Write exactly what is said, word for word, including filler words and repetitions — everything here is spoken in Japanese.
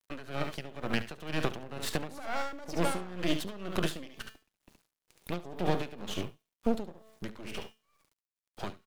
ですが、昨日からめっちゃトイレと友達してます。ここ数年で一番の苦しみ。なんか音が出てます？本当だ。びっくりした。はい。